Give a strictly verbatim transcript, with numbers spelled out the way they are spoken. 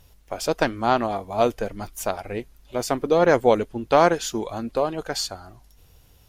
Passata in mano a Walter Mazzarri, la Sampdoria volle puntare su Antonio Cassano.